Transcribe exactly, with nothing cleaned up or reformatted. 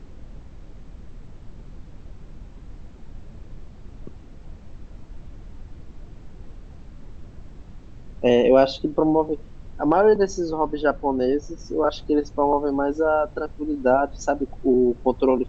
É, eu acho que promove. A maioria desses hobbies japoneses, eu acho que eles promovem mais a tranquilidade, sabe? O controle